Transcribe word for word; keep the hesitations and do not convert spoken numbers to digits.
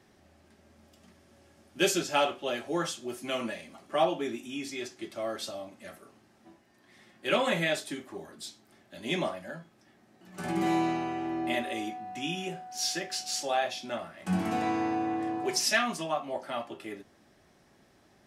This is how to play Horse with No Name, probably the easiest guitar song ever. It only has two chords, an E minor and a D six slash nine, which sounds a lot more complicated.